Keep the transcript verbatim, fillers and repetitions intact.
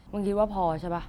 มึงคิดว่าพอใช่ปะ